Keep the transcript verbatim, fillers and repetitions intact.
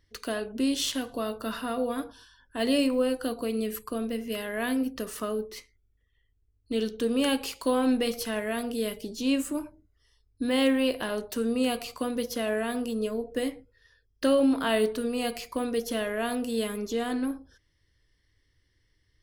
Tukaribisha kwa kahawa aliyoiweka kwenye vikombe vya rangi tofauti. Nilitumia kikombe cha rangi ya kijivu, Mary alitumia kikombe cha rangi nyeupe, Tom alitumia kikombe cha rangi ya njano.